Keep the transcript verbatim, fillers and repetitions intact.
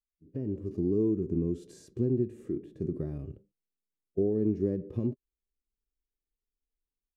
bent with a load of the most splendid fruit to the ground. Orange-red pumpkin